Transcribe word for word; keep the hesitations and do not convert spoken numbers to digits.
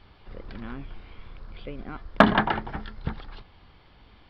but you know, clean it up.